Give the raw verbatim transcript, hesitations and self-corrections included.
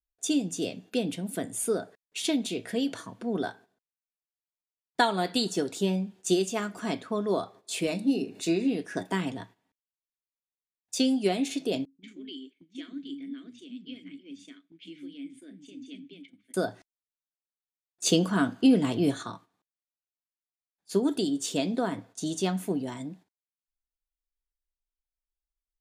渐渐变成粉色，甚至可以跑步了。到了第九天，结痂快脱落，痊愈指日可待了。经原始点处理，脚底的老茧越来越小，皮肤颜色渐渐变成粉色，情况愈来愈好。足底前段即将复原。